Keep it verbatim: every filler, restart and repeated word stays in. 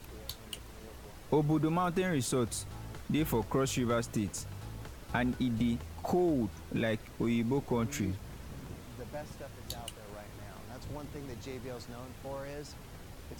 Obudu Mountain Resort dey for Cross River State and e dey cold like Oyibo country. The best stuff that's out there right now. That's one thing that J B L's known for is it's